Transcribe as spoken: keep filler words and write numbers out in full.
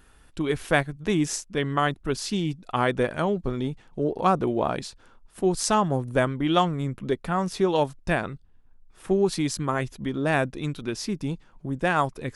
To effect this, they might proceed either openly or otherwise. For some of them belonging to the Council of Ten, forces might be led into the city without